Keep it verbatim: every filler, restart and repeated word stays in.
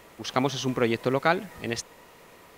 buscamos es un proyecto local, en este